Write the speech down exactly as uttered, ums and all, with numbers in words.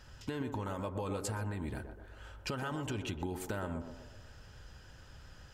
نمی کنن و بالاتر نمیرن، چون همونطوری که گفتم